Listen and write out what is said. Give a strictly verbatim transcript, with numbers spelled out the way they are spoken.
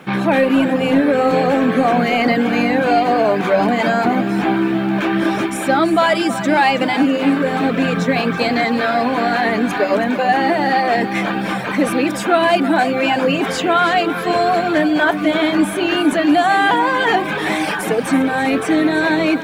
Partying, we're all going and we're all growing up. Somebody's driving and he will be drinking and no one's going back. Cause we've tried hungry and we've tried full and nothing seems enough. So tonight, tonight